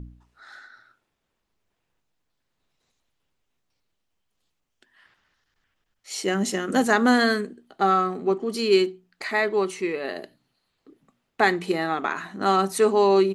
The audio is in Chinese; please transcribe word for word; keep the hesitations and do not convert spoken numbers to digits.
行行，那咱们，嗯、我估计开过去半天了吧？那最后一